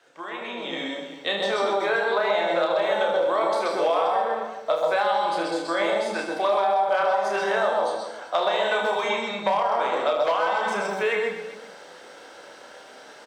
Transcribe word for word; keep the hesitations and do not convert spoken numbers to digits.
Bringing you into a good land, a land of brooks of water, of fountains and springs that flow out of valleys and hills, a land of wheat and barley, of vines and fig